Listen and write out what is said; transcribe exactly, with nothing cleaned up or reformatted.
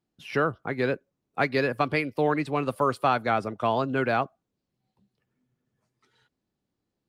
Sure, I get it. I get it. If I'm Peyton Thorne, he's one of the first five guys I'm calling, no doubt.